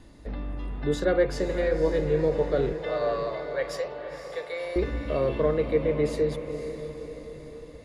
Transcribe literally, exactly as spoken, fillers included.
दूसरा वैक्सीन है वो है न्यूमोकोकल वैक्सीन, क्योंकि क्रोनिक किडनी डिसीज